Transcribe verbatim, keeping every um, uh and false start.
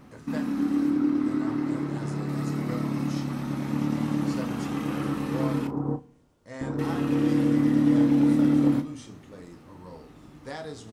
effective in our as a, as a revolution. seventeen thirty-one, and I believe that the French Revolution played a role. That is